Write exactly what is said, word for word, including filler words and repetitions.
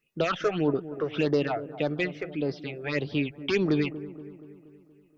Dorso moved to Florida Championship Wrestling where he teamed with